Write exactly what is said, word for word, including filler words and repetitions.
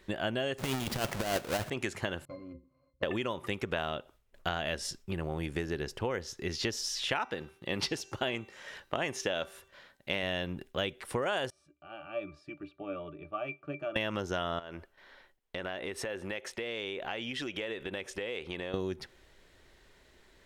Another thing you talk about that I think is kind of funny that we don't think about uh, as, you know, when we visit as tourists is just shopping and just buying buying stuff. And like for us, I, I'm super spoiled. If I click on Amazon and I, it says next day, I usually get it the next day, you know.